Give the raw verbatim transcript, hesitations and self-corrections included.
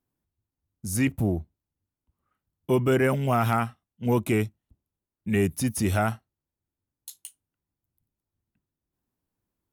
zipụ obere nwa ha nwoke n'etiti ha.